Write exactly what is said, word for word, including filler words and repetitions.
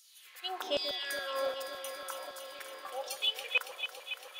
Thank you. Thank you, thank you, thank you.